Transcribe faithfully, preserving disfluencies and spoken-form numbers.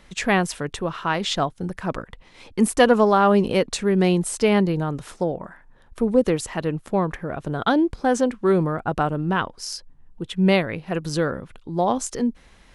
transferred to a high shelf in the cupboard, instead of allowing it to remain standing on the floor, for Withers had informed her of an unpleasant rumor about a mouse, which Mary had observed lost in